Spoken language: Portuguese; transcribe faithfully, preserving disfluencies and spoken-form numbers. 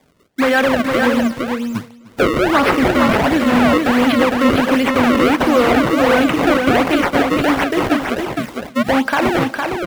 Melhor eu melhor eu não poderia. Os nossos funcionários, a gente deu conta que eles têm muito anos, durante o tempo que eles estão aqui nessa pesquisa. Então, cada um, cada um.